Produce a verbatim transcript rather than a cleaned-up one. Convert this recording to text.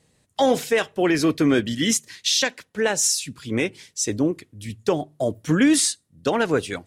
Enfer pour les automobilistes. Chaque place supprimée, c'est donc du temps en plus dans la voiture.